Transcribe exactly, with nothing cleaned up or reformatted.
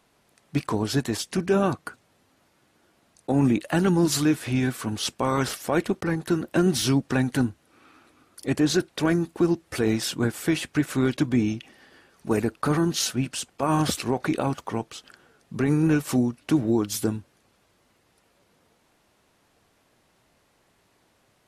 because it is too dark. Only animals live here from sparse phytoplankton and zooplankton. It is a tranquil place where fish prefer to be, where the current sweeps past rocky outcrops, bringing the food towards them.